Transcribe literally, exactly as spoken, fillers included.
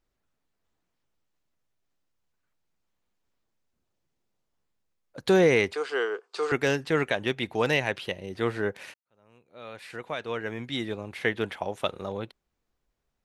对，就是就是跟就是感觉比国内还便宜，就是可能呃十块多人民币就能吃一顿炒粉了。我